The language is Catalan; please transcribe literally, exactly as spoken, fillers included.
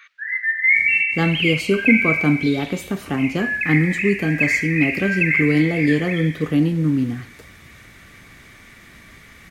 L'ampliació comporta ampliar aquesta franja en uns vuitanta-cinc metres incloent la llera d'un torrent innominat.